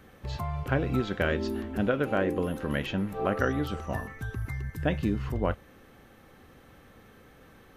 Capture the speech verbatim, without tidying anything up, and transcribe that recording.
pilot user guides, and other valuable information like our user forum. Thank you for watching.